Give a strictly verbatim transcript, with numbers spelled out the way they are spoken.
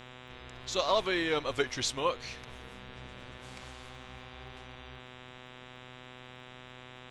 So I'll have a, um, a victory smoke.